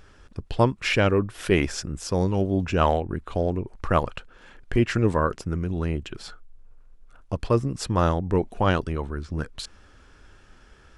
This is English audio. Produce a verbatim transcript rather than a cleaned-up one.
The plump, shadowed face and sullen oval jowl recalled a prelate, patron of arts in the Middle Ages. A pleasant smile broke quietly over his lips.